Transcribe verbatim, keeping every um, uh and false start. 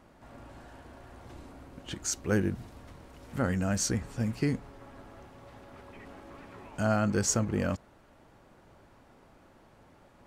which exploded very nicely, thank you. And there's somebody else.